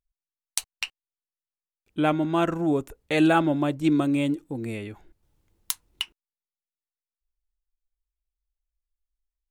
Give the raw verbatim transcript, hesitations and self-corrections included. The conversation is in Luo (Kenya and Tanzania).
Lamo mar ruoth e lamo ma ji mang'eny ong'eyo.